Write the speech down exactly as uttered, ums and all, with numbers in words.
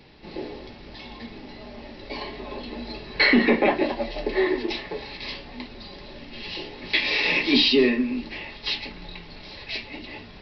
ich, äh,